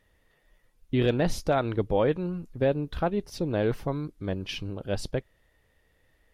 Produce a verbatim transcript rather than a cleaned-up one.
Ihre Nester an Gebäuden werden traditionell vom Menschen respektiert.